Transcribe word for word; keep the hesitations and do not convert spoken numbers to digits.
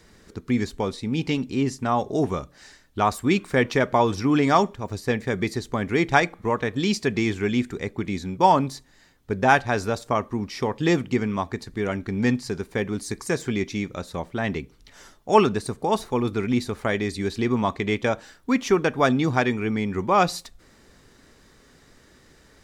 The previous policy meeting is now over. Last week, Fed Chair Powell's ruling out of a seventy-five basis point rate hike brought at least a day's relief to equities and bonds, but that has thus far proved short-lived given markets appear unconvinced that the Fed will successfully achieve a soft landing. All of this, of course, follows the release of Friday's U S labour market data, which showed that while new hiring remained robust,